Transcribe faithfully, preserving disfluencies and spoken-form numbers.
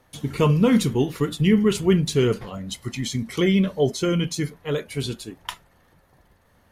It has become notable for its numerous wind turbines producing clean alternative electricity.